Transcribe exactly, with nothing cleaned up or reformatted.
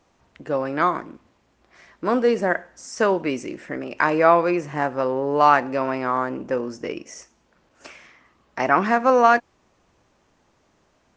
going on. Mondays are so busy for me. I always have a lot going on those days. I don't have a lot